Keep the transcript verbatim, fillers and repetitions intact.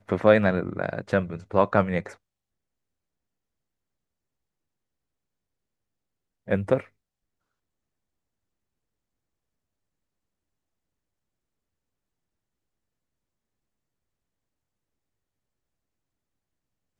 في فاينل الشامبيونز تتوقع مين يكسب؟ انتر.